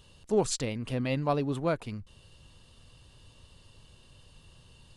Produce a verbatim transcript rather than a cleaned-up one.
Thorstein came in while he was working.